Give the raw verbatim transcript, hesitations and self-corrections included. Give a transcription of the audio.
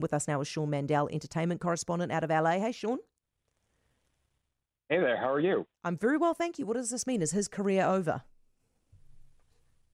With us now is Sean Mandel, entertainment correspondent out of L A. Hey, Sean. Hey there, how are you? I'm very well, thank you. What does this mean? Is his career over?